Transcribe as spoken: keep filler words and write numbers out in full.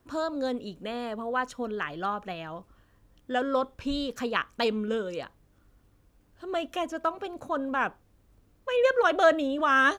เพิ่มเงินอีกแน่เพราะว่าชนหลายรอบแล้วแล้วรถพี่ขยะเต็มเลยอะทำไมแกจะต้องเป็นคนแบบไม่เรียบร้อยเบอร์นี้วะ